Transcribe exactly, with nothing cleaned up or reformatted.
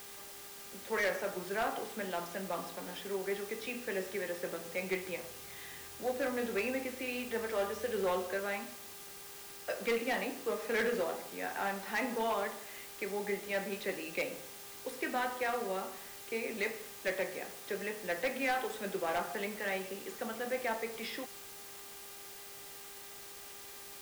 थोड़े ऐसा गुजरा तो उसमें लम्स एंड बम्स बनना शुरू हो गए, जो कि चीप फिलर्स की वजह से बनते हैं, गिल्टियाँ। वो फिर हमने दुबई में किसी डर्मेटोलॉजिस्ट से डिजोल्व करवाएं, गिल्टियाँ नहीं, पूरा फिलर डिजोल्व किया, एंड थैंक गॉड कि वो गिल्टियाँ भी चली गई। उसके बाद क्या हुआ कि लिप लटक गया। जब लिप लटक गया तो उसमें दोबारा फिलिंग कराई गई। इसका मतलब है कि आप एक टिश्यू